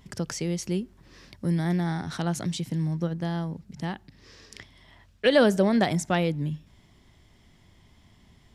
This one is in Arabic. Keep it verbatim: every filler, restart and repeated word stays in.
تيك توك seriously وإنه أنا خلاص أمشي في الموضوع ده وبتاع. علا was the one that inspired me.